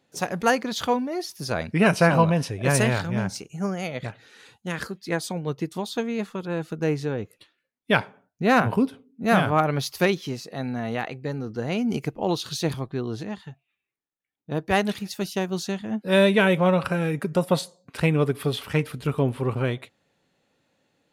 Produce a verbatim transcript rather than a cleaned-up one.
Het blijken dus gewoon mensen te zijn. Ja, het zijn gewoon mensen. Ja, het zijn ja, gewoon ja. mensen, heel erg. Ja. ja, goed. Ja, Sander, dit was er weer voor, uh, voor deze week. Ja, ja. goed. Ja, ja, we waren met z'n tweetjes en uh, ja, ik ben er doorheen. Ik heb alles gezegd wat ik wilde zeggen. Heb jij nog iets wat jij wil zeggen? Uh, ja, ik wou nog, uh, ik, dat was hetgene wat ik was vergeten voor terugkomen vorige week.